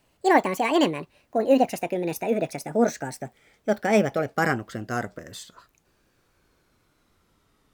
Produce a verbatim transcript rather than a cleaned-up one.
Iloitaan siellä enemmän kuin yhdeksästäkymmenestäyhdeksästä hurskaasta, jotka eivät ole parannuksen tarpeessa.